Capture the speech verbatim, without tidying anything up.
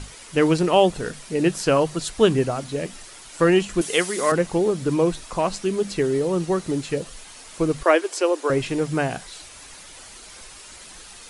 There was an altar, in itself a splendid object, furnished with every article of the most costly material and workmanship, for the private celebration of Mass.